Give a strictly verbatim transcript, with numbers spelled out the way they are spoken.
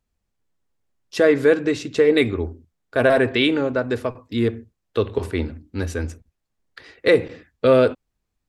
ceai verde și ceai negru, care are teină, dar de fapt e tot cofeină, în esență. E,